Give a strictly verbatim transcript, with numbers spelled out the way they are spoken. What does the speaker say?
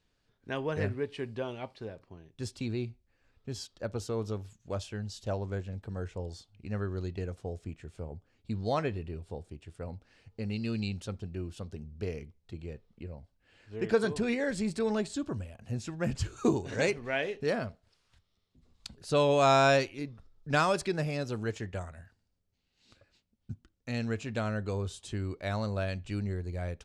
Now, what yeah. had Richard done up to that point? Just T V. Just episodes of Westerns, television, commercials. He never really did a full feature film. He wanted to do a full feature film, and he knew he needed something to do something big to get, you know. Very because cool. in two years, he's doing like Superman and Superman two, right? Right. Yeah. So uh, it, now it's in the hands of Richard Donner. And Richard Donner goes to Alan Ladd Junior, the guy at